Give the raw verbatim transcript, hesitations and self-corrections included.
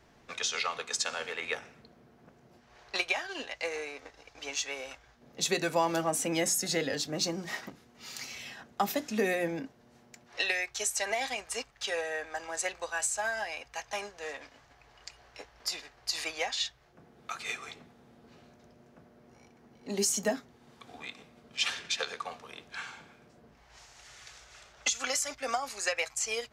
que ce genre de questionnaire est légal. Légal? Euh, bien, je vais... Je vais devoir me renseigner à ce sujet-là, j'imagine. En fait, le... Le questionnaire indique que Mademoiselle Bourassa est atteinte de... du, du V I H. OK, oui. Le sida? Oui, j'avais compris. Je voulais simplement vous avertir